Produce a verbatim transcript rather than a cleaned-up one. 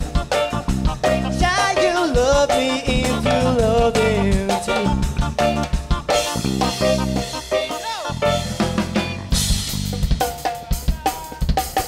Shall you love me if you love him too?